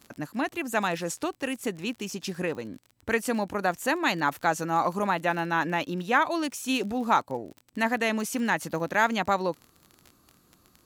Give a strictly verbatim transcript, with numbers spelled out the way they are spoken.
метрів за майже сто тридцять дві тисячі гривень. При цьому продавцем майна вказано громадянина на ім'я Олексій Булгаков. Нагадаємо, сімнадцятого травня Павло